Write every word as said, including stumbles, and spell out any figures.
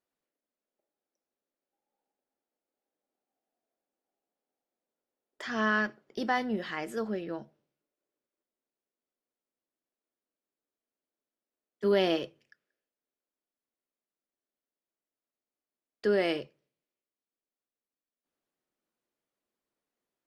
它一般女孩子会用。对对，